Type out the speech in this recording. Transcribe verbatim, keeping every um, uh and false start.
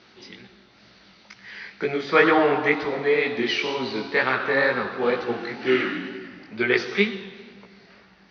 Que nous soyons détournés des choses terre à terre pour être occupés de l'esprit,